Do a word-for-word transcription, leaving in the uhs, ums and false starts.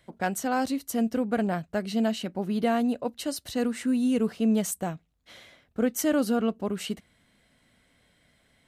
v kanceláři v centru Brna, takže naše povídání občas přerušují ruchy města. Proč se rozhodl porušit